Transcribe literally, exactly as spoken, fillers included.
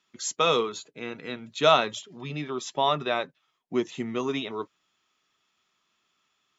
exposed and, and judged, we need to respond to that with humility and repentance.